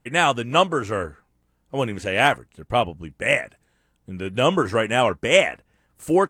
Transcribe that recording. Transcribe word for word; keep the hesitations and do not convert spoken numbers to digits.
right now the numbers are, I wouldn't even say average, they're probably bad. And the numbers right now are bad. Four